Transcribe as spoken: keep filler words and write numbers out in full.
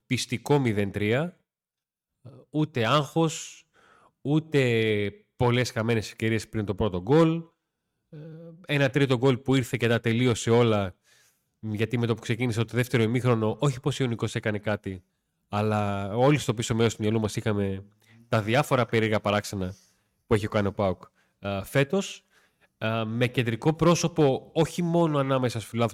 πιστικό μηδέν τρία, ούτε άγχος, ούτε πολλές χαμένες ευκαιρίες πριν το πρώτο γκολ. Ένα τρίτο γκολ που ήρθε και τα τελείωσε όλα, γιατί με το που ξεκίνησε το δεύτερο ημίχρονο, όχι πως ο Ιωνικός έκανε κάτι, αλλά όλοι στο πίσω μέρος του μυαλού μας είχαμε τα διάφορα περίεργα παράξενα που έχει κάνει ο ΠΑΟΚ φέτος, με κεντρικό πρόσωπο όχι μόνο ανάμεσα στους